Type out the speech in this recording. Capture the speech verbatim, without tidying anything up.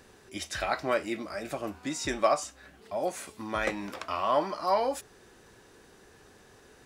Ich trage mal eben einfach ein bisschen was auf meinen Arm auf.